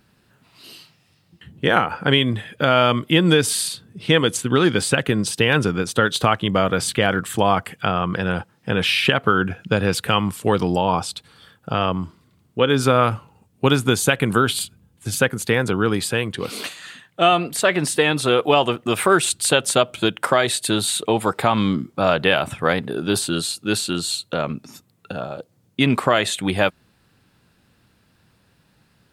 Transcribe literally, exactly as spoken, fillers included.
Yeah, I mean, um, in this hymn, it's really the second stanza that starts talking about a scattered flock um, and a and a shepherd that has come for the lost. Um, what is uh what is the second verse, the second stanza really saying to us? Um, second stanza, well, the, the first sets up that Christ has overcome uh, death, right? This is this is um, uh, in Christ we have